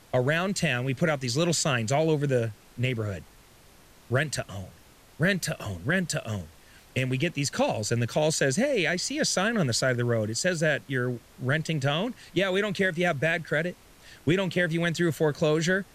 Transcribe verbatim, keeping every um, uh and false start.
around town, we put out these little signs all over the neighborhood. Rent to own, rent to own, rent to own. And we get these calls, and the call says, hey, I see a sign on the side of the road. It says that you're renting to own. Yeah, we don't care if you have bad credit. We don't care if you went through a foreclosure.